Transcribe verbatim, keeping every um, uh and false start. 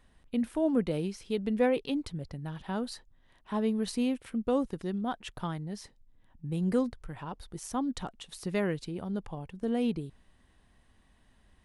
In former days he had been very intimate in that house, having received from both of them much kindness, mingled perhaps with some touch of severity on the part of the lady.